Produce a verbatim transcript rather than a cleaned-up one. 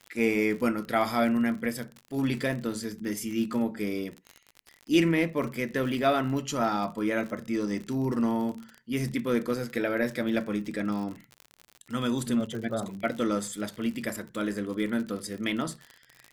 que, bueno, trabajaba en una empresa pública, entonces decidí como que irme porque te obligaban mucho a apoyar al partido de turno y ese tipo de cosas que la verdad es que a mí la política no, no me gusta y No mucho te menos va. comparto los- las políticas actuales del gobierno, entonces menos.